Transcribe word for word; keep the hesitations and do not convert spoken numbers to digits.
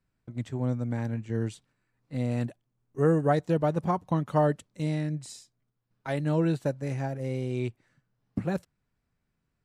talking to one of the managers, and we're right there by the popcorn cart, and I noticed that they had a plethora